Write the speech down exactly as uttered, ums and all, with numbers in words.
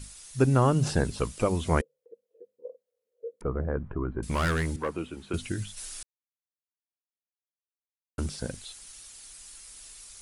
The nonsense of fellows like Featherhead to his admiring brothers and sisters. Nonsense.